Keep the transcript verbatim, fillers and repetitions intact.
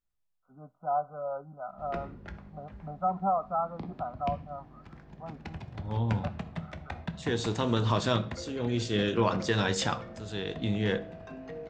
直接加个一两呃每每张票加个一百刀这样子，我已经哦，确实他们好像是用一些软件来抢这些音乐。